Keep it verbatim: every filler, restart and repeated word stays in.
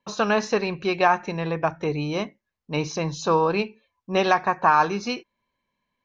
Possono essere impiegati nelle batterie, nei sensori, nella catalisi